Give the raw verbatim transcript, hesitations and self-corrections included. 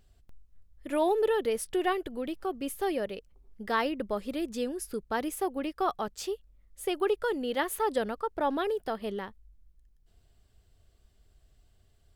ରୋମ୍‌ର ରେଷ୍ଟୁରାଣ୍ଟଗୁଡ଼ିକ ବିଷୟରେ ଗାଇଡ୍ ବହିରେ ଯେଉଁ ସୁପାରିଶଗୁଡ଼ିକ ଅଛି, ସେଗୁଡ଼ିକ ନିରାଶାଜନକ ପ୍ରମାଣିତ ହେଲା।